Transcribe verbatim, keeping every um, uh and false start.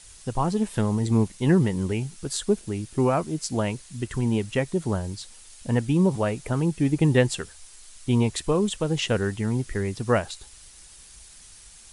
The positive film is moved intermittently but swiftly throughout its length between the objective lens and a beam of light coming through the condenser, being exposed by the shutter during the periods of rest.